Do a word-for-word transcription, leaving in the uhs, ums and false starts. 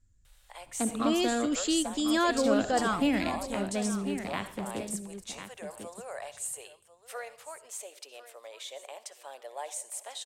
And ले also, sushi किया roll करा. Parents have been used activities with Juvederm Velour X C. For important safety information and to find a licensed specialist.